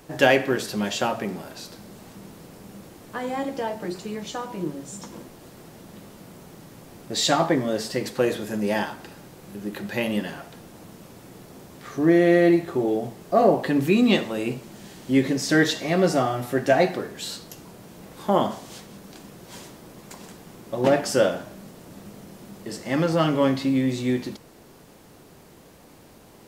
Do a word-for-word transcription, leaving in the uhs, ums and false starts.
diapers to my shopping list. I added diapers to your shopping list. The shopping list takes place within the app, the companion app. Pretty cool. Oh, conveniently, you can search Amazon for diapers. Huh. Alexa, is Amazon going to use you to